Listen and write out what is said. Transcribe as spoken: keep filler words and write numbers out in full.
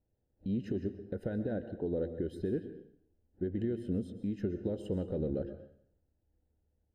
İyi çocuk, efendi erkek olarak gösterir ve biliyorsunuz iyi çocuklar sona kalırlar.